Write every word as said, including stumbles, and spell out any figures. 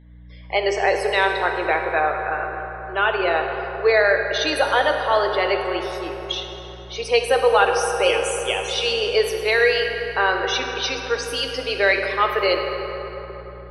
And this, so now I'm talking back about um, Nadia, where she's unapologetically huge. She takes up a lot of space. Yes. She is very, um, she, she's perceived to be very confident